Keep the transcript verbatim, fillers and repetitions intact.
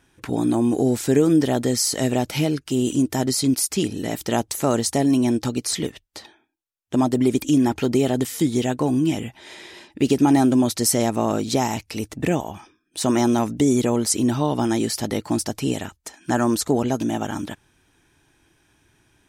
på honom och förundrades över att Helgi inte hade synts till efter att föreställningen tagit slut. De hade blivit inapplåderade fyra gånger, vilket man ändå måste säga var jäkligt bra, som en av birollsinnehavarna just hade konstaterat när de skålade med varandra.